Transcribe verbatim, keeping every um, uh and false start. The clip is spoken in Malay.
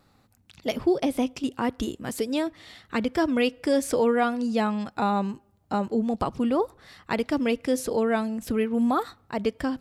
Like who exactly are they? Maksudnya adakah mereka seorang yang um, um, umur empat puluh? Adakah mereka seorang suri rumah? Adakah